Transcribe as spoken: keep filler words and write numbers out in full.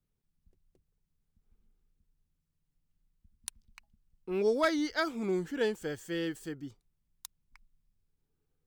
Nwowa yi ahunu nhwiren fɛfɛɛfɛ bi.